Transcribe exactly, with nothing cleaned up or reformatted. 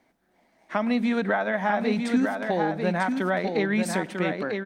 How many of you would rather have a tooth pulled than have to write a research paper?